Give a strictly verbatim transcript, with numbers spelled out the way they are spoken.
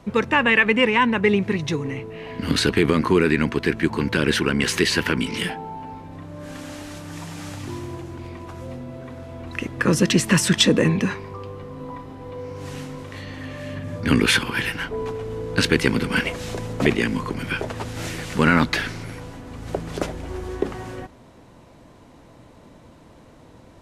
Importava era vedere Annabelle in prigione. Non sapevo ancora di non poter più contare sulla mia stessa famiglia. Che cosa ci sta succedendo? Non lo so, Elena. Aspettiamo domani. Vediamo come va. Buonanotte.